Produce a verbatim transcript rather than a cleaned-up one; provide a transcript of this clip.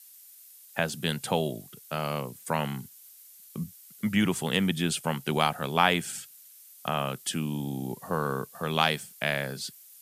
has been told uh, from beautiful images from throughout her life uh, to her her life as